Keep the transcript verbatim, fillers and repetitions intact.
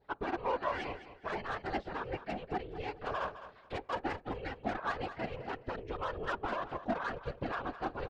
अपने मौलाए कायनात अलैहिस्सलाम ने कहीं पर यह कहा कि अगर तुमने कुरान करीम का तर्जुमा न पढ़ा तो कुरान की तिलावत का कोई